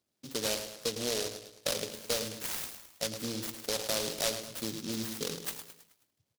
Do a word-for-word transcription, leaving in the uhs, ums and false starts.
to the, the wall by the friends and used for her altitude research.